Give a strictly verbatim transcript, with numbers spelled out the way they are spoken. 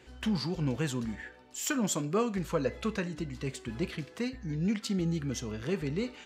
toujours non résolue. Selon Sandborg, une fois la totalité du texte décryptée, une ultime énigme serait révélée